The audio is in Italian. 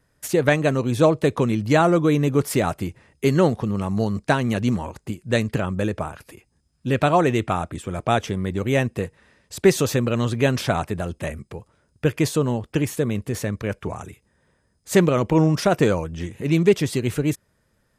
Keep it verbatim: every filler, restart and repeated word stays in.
vengano risolte con il dialogo e i negoziati e non con una montagna di morti da entrambe le parti. Le parole dei papi sulla pace in Medio Oriente spesso sembrano sganciate dal tempo, perché sono tristemente sempre attuali. Sembrano pronunciate oggi ed invece si riferiscono